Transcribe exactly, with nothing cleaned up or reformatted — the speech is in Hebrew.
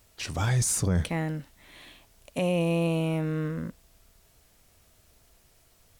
שבע עשרה. כן.